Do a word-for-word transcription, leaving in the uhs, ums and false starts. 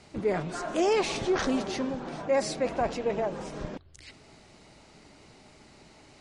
Vermos este ritmo, essa expectativa é realista.